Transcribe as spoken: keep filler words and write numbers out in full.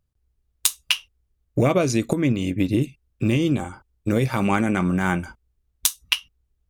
wabaza ikumi n'ibiri na ina noyiha mwana na munana.